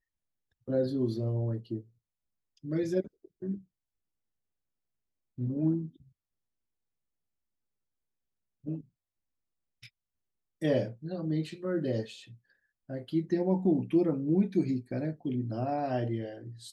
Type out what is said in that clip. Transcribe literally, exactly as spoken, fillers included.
Brasilzão aqui. Mas é muito. É, realmente Nordeste. Aqui tem uma cultura muito rica, né? Culinária,